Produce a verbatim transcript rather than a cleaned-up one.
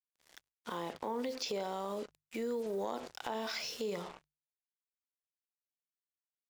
I only tell you what I hear.